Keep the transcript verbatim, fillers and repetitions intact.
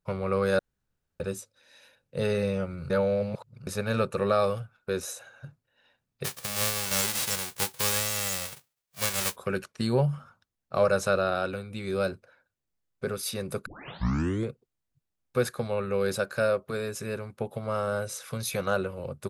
¿Cómo lo voy a hacer? Es, eh, de un, es en el otro lado, pues es como una visión un poco de, bueno, lo colectivo abrazará a lo individual, pero siento que, pues como lo ves acá, puede ser un poco más funcional, o tú